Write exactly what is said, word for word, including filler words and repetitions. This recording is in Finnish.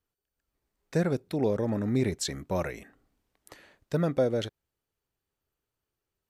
Tervetuloa Romano Miritsin pariin. Tämänpäiväiset